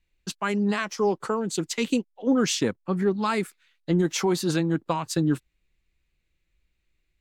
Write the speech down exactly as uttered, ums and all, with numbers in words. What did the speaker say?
just by natural occurrence of taking ownership of your life and your choices and your thoughts and your